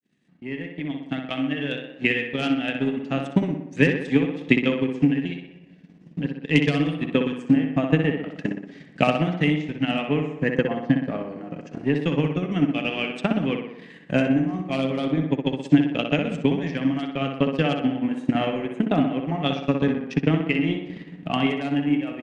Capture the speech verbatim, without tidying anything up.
Երեք իմ օգնականները երեկոյան նայելու ընթացքում վեց-յոթ դիտողությունների էջանոց դիտողությունների փաթեթ էր արդեն կազմել, թե ինչ հնարավոր հետևանքներ կարող են առաջանալ։ Ես հորդորում եմ կառավարությանը, որ նման կարևորագույն փոփոխություններ կատարելուց գոնե ժամանակահատվածի առումով մեծ հնարավորություն տան նորմալ աշխատելու, չգանք էլի անելանելի իրավիճակի